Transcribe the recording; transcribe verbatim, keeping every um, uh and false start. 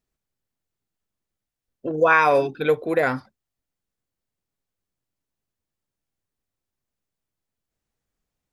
Wow, qué locura.